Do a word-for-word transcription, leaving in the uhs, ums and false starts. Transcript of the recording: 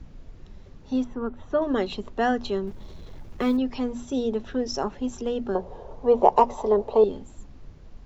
He's worked so much with Belgium, and you can see the fruits of his labor with the excellent players.